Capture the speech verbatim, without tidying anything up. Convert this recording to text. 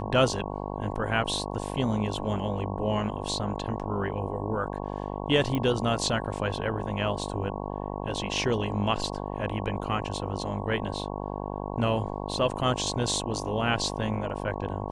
does it, and perhaps the feeling is one only born of some temporary overwork, yet he does not sacrifice everything else to it, as he surely must had he been conscious of his own greatness. No, self-consciousness was the last thing that affected him.